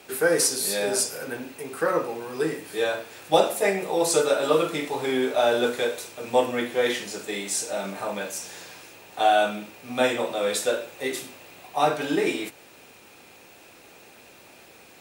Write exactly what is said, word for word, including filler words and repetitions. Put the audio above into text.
Your face is, yeah. is an incredible relief. Yeah. One thing also that a lot of people who uh, look at modern recreations of these um, helmets um, may not know is that it's, I believe,